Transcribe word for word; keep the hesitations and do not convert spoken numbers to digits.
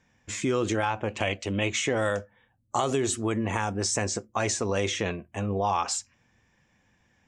fueled your appetite to make sure others wouldn't have the sense of isolation and loss.